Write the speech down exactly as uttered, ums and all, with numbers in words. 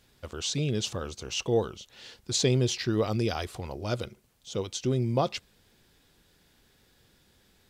ever seen as far as their scores. The same is true on the iPhone eleven. So it's doing much